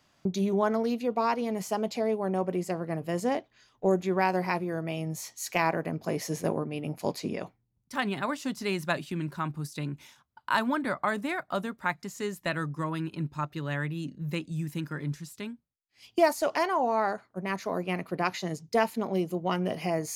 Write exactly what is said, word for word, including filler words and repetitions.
Do you want to leave your body in a cemetery where nobody's ever going to visit? Or would you rather have your remains scattered in places that were meaningful to you? Tanya, our show today is about human composting. I wonder, are there other practices that are growing in popularity that you think are interesting? Yeah, so N O R, or natural organic reduction, is definitely the one that has